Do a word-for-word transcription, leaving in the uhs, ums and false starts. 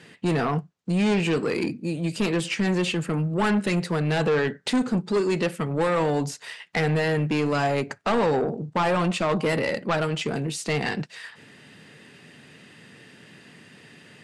you know, usually you can't just transition from one thing to another, two completely different worlds, and then be like, oh, why don't y'all get it? Why don't you understand?